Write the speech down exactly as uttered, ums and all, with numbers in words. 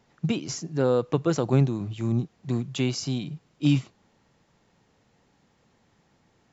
beats the purpose of going to uni to J C if